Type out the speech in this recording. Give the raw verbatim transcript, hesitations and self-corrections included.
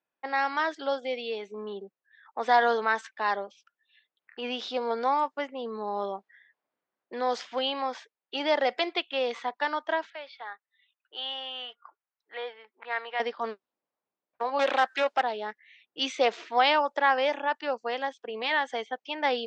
nada más los de diez mil, o sea, los más caros. Y dijimos: "No, pues ni modo". Nos fuimos y de repente que sacan otra fecha y le mi amiga dijo: "No, voy rápido para allá", y se fue otra vez rápido, fue de las primeras a esa tienda y